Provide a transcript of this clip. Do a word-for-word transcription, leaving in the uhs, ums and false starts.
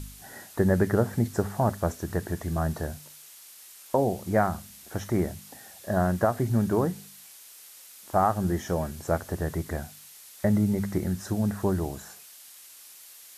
denn er begriff nicht sofort, was der Deputy meinte. »Oh, ja, verstehe. Äh, darf ich nun durch?« »Fahren Sie schon«, sagte der Dicke. Andy nickte ihm zu und fuhr los.